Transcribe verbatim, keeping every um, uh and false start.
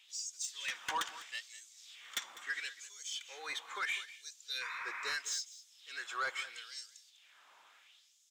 It's really important that you, if you're going to push, always push with the, the dents in the direction they're in.